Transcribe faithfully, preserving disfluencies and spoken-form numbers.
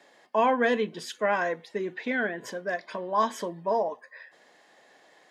already described the appearance of that colossal bulk